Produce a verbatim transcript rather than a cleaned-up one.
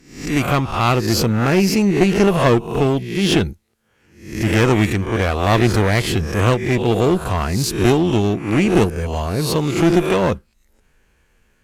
become part of this amazing beacon of hope called Vision. Together we can put our love into action to help people of all kinds build or rebuild their lives on the truth of God.